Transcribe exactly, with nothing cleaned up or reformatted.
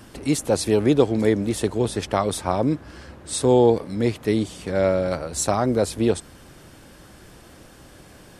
ist, dass wir wiederum eben diese großen Staus haben, so möchte ich äh, sagen, dass wir